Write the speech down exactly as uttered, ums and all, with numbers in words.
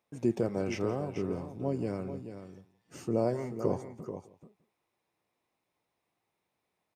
d'état-major de la Royal Flying Corps.